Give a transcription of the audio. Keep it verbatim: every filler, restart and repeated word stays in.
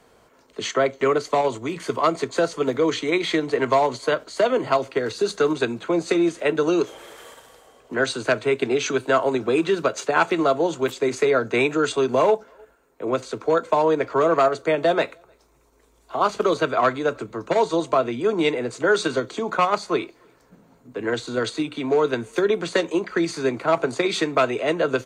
The strike notice follows weeks of unsuccessful negotiations and involves se- seven healthcare systems in the Twin Cities and Duluth. Nurses have taken issue with not only wages, but staffing levels, which they say are dangerously low, and with support following the coronavirus pandemic. Hospitals have argued that the proposals by the union and its nurses are too costly. The nurses are seeking more than thirty percent increases in compensation by the end of the